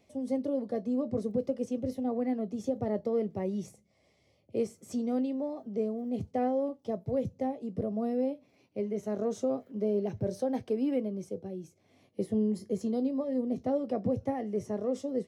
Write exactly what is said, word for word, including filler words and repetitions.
Es un centro educativo, por supuesto que siempre es una buena noticia para todo el país. Es sinónimo de un Estado que apuesta y promueve el desarrollo de las personas que viven en ese país. Es, un, es sinónimo de un Estado que apuesta al desarrollo de